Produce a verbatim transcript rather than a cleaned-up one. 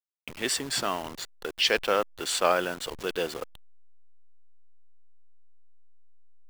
hissing sounds that shattered the silence of the desert.